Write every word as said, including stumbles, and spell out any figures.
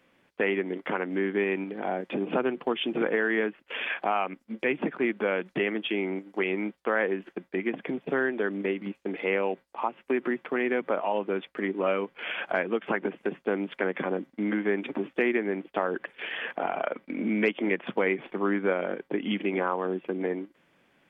state and then kind of move in uh, to the southern portions of the areas. Um, basically, the damaging wind threat is the biggest concern. There may be some hail, possibly a brief tornado, but all of those are pretty low. Uh, it looks like the system's going to kind of move into the state and then start uh, making its way through the, the evening hours and then